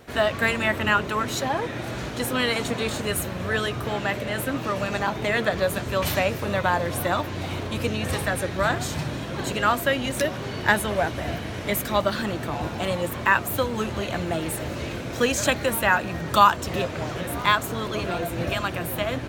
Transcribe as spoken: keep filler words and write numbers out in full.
The Great American Outdoor Show. Just wanted to introduce you this really cool mechanism for women out there that doesn't feel safe when they're by themselves. You can use this as a brush, but you can also use it as a weapon. It's called the honeycomb, and it is absolutely amazing. Please check this out. You've got to get one. It's absolutely amazing. Again, like I said,